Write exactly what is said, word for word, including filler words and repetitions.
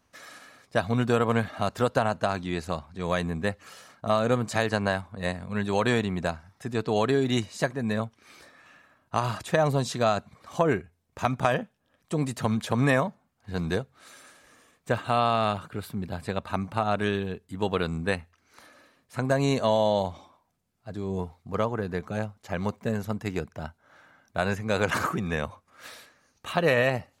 자, 오늘도 여러분을 들었다 놨다 하기 위해서 와 있는데, 아, 여러분 잘 잤나요? 예, 오늘 이제 월요일입니다. 드디어 또 월요일이 시작됐네요. 아, 최양선 씨가 헐, 반팔? 쫑디 점, 접네요? 하셨는데요. 자, 아, 그렇습니다. 제가 반팔을 입어버렸는데, 상당히, 어, 아주 뭐라고 그래야 될까요? 잘못된 선택이었다. 라는 생각을 하고 있네요. 팔에